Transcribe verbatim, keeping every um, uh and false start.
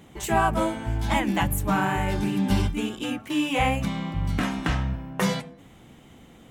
trouble, and that's why we need the E P A.